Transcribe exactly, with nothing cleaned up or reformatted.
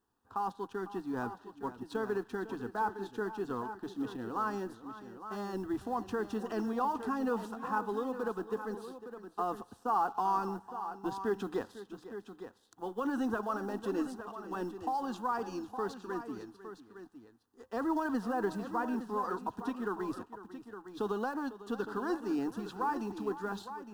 Pentecostal churches, you have more conservative churches, or Baptist churches, or Christian Missionary Alliance, and Reformed churches, and we all kind of have a little bit of a difference of thought on the spiritual gifts. The spiritual gifts. Well, one of the things I want to mention is when Paul is writing First Corinthians, every one of his letters, he's writing for a particular reason. So the letter to the Corinthians, he's writing to address